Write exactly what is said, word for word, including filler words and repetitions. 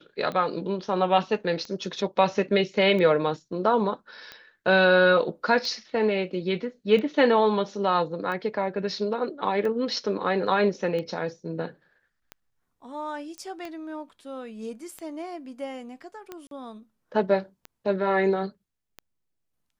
Ya ben bunu sana bahsetmemiştim çünkü çok bahsetmeyi sevmiyorum aslında ama e, o kaç seneydi? Yedi, yedi sene olması lazım. Erkek arkadaşımdan ayrılmıştım aynen aynı sene içerisinde. Aa, hiç haberim yoktu. Yedi sene bir de ne kadar uzun. Tabii, tabii aynen.